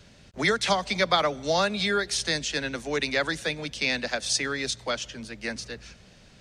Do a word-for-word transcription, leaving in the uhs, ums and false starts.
We are talking about a one-year extension and avoiding everything we can to have serious questions against it.